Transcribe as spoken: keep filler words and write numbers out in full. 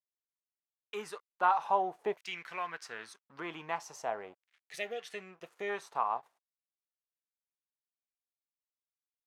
is that whole fifteen kilometres really necessary? Because I watched in the first half,